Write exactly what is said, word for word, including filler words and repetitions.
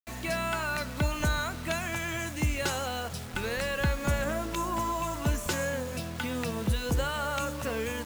क्या गुनाह कर दिया मेरे महबूब से, क्यों जुदा कर